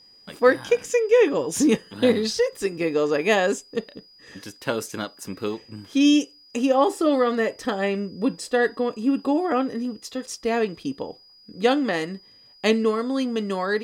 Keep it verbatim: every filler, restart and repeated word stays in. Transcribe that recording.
Like, For God. kicks and giggles. Shits and giggles, I guess. Just toasting up some poop. He he also around that time would start going, he would go around and he would start stabbing people, young men, and normally minority